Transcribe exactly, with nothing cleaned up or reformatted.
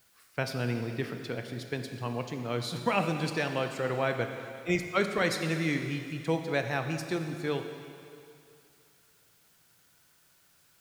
fascinatingly different to actually spend some time watching those rather than just download straight away. But in his post-race interview, he, he talked about how he still didn't feel